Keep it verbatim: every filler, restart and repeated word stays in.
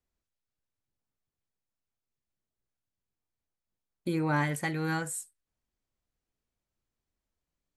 Igual, saludos.